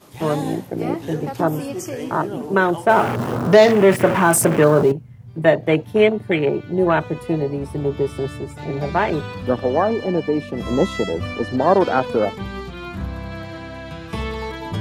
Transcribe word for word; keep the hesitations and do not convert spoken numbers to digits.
for me and becomes uh, mounts up, then there's the possibility that they can create new opportunities and new businesses in Hawaii. The Hawaii Innovation Initiative is modeled after a